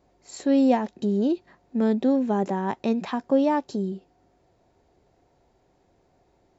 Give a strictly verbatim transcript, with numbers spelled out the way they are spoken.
Sukiyaki, Medu Vada and Takoyaki